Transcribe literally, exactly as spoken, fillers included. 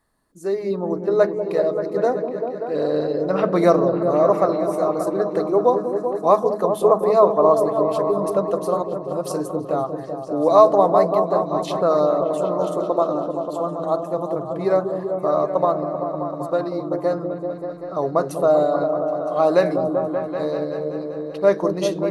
زي ما قلت لك قبل كده، آه، انا بحب اجرب اروح على على سبيل التجربه، وهاخد كام صوره فيها وخلاص، لكن مش هكون مستمتع بصراحه بنفس الاستمتاع. واه طبعا معاك جدا الشتاء، اسوان الاقصر طبعا، أنا اسوان قعدت فيها فتره كبيره، فطبعا بالنسبه لي مكان او مدفع عالمي. آه، كفايه كورنيش النيل